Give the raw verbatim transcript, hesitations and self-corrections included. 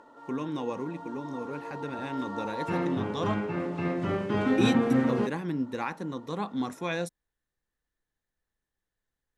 كلهم نوروا لي كلهم نوروا لي لحد ما الاقي النضاره. لقيت لك النضاره ايد او دراع من دراعات النضاره مرفوع يا